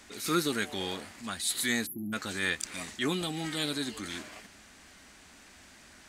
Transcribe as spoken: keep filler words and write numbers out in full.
それぞれこう、まあ、出演する中でいろんな問題が出てくる